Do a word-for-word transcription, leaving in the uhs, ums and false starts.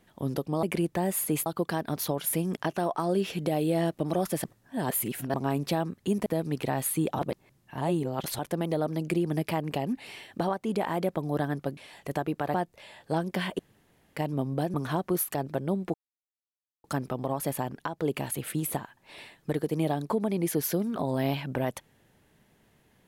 Untuk integritas sistem lakukan outsourcing atau alih daya pemrosesan masif mengancam integritas migrasi. Departemen Dalam Negeri menekankan bahawa tidak ada pengurangan pegawai, tetapi pada langkah ini akan membantu menghapuskan penumpukan pemrosesan aplikasi visa. Berikut ini rangkuman yang disusun oleh Brad.